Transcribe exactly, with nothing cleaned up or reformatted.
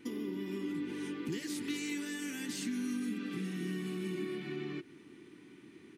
Place me where I should be.